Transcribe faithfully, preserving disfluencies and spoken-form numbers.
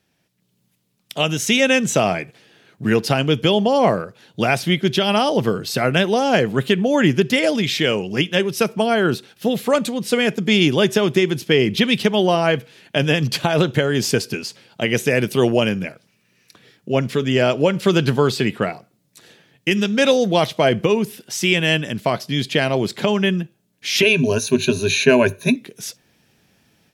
On the C N N side, Real Time with Bill Maher, Last Week with John Oliver, Saturday Night Live, Rick and Morty, The Daily Show, Late Night with Seth Meyers, Full Frontal with Samantha Bee, Lights Out with David Spade, Jimmy Kimmel Live, and then Tyler Perry's Sisters. I guess they had to throw one in there. One for the uh, one for the diversity crowd. In the middle, watched by both C N N and Fox News Channel, was Conan, Shameless, which is a show I think